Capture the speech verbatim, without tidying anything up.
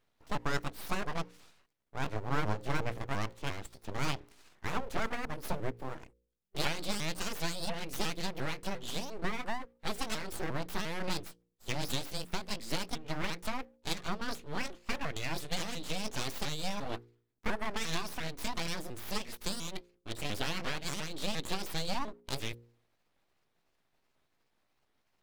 February seventh, Roger Marvel joining the broadcast tonight. I'm Tom Robinson reporting. The I G H S A U Executive Director Gene Barber has announced her retirement. He was just the fifth Executive Director in almost one hundred years of the I G H S A U. Barber was also in two thousand sixteen, which was all about the I G H S A U as a